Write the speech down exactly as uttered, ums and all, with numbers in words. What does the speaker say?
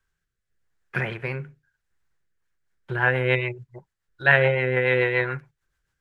Raven, la de, la de